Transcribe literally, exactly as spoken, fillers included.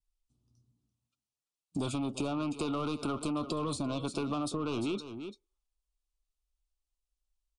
Definitivamente, Lore, creo que no todos los N F Ts van a sobrevivir.